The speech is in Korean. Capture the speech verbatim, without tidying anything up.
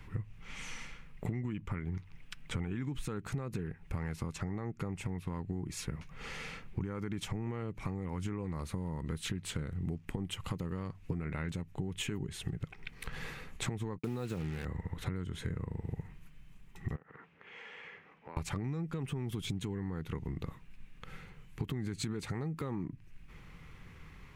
공구이팔 님, 저는 일곱 살 큰아들 방에서 장난감 청소하고 있어요. 우리 아들이 정말 방을 어질러 놔서 며칠째 못 본 척 하다가 오늘 날 잡고 치우고 있습니다. 청소가 끝나지 않네요. 살려주세요. 네. 와, 장난감 청소 진짜 오랜만에 들어본다. 보통 이제 집에 장난감